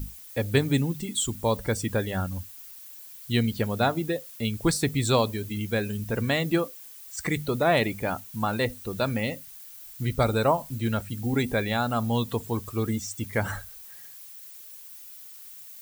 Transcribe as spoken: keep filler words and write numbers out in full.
E benvenuti su Podcast Italiano. Io mi chiamo Davide e in questo episodio di livello intermedio, scritto da Erika ma letto da me, vi parlerò di una figura italiana molto folcloristica.